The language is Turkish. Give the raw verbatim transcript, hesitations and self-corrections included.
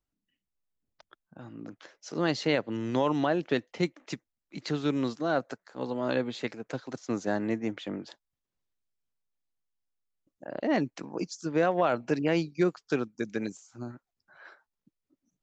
Anladım. Siz o zaman şey yapın. Normal böyle tek tip iç huzurunuzla artık o zaman öyle bir şekilde takılırsınız yani ne diyeyim şimdi. Ee, Yani bu iç huzur veya vardır ya yoktur dediniz. Ha,